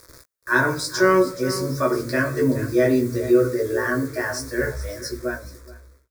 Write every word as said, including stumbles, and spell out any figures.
Armstrong es un fabricante mobiliario interior de Lancaster, Pensilvania.